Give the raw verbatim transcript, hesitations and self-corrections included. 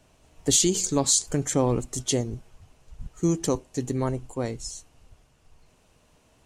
The sheikh lost control of the jinn, who took to demonic ways.